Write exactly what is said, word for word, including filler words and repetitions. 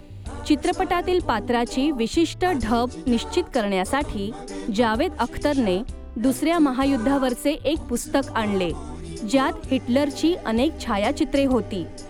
चित्रपटातील पात्राची विशिष्ट ढब निश्चित करण्यासाठी जावेद अख्तरने दुसऱ्या महायुद्धावरचे एक पुस्तक आणले, ज्यात हिटलरची अनेक छायाचित्रे होती.